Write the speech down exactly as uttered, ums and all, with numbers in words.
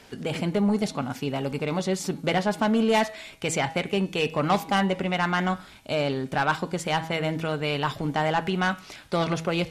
de gente muy desconocida. Lo que queremos es ver a esas familias, que se acerquen, que conozcan de primera mano el trabajo que se hace dentro de la Junta de la Pima, todos los proyectos